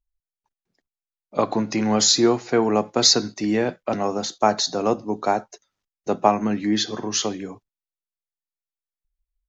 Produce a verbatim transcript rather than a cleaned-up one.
A continuació féu la passantia en el despatx de l'advocat de Palma Lluís Rosselló.